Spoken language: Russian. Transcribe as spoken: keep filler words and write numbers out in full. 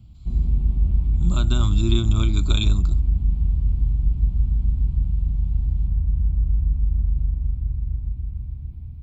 Мадам в деревне Ольга Коленко.